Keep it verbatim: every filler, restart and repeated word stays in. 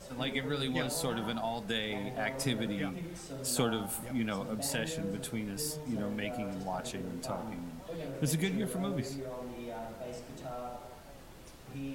Like it really was yeah. sort of an all-day activity, yeah. sort of, you know, obsession between us, you know, making and watching and talking. It was a good year for movies.